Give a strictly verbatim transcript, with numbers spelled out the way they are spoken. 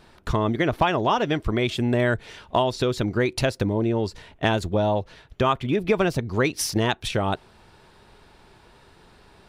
You're going to find a lot of information there. Also, some great testimonials as well. Doctor, you've given us a great snapshot